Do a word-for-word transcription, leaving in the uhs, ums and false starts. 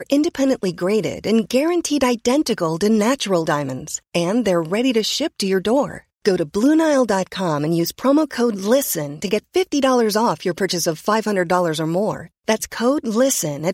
independently graded and guaranteed identical to natural diamonds. And they're ready to ship to your door. Go to Blue Nile dot com and use promo code LISTEN to get fifty dollars off your purchase of five hundred dollars or more. That's code LISTEN at